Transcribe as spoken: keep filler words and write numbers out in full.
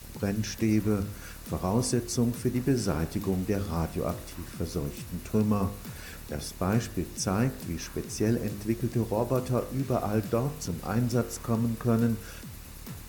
Brennstäbe, Voraussetzung für die Beseitigung der radioaktiv verseuchten Trümmer. Das Beispiel zeigt, wie speziell entwickelte Roboter überall dort zum Einsatz kommen können,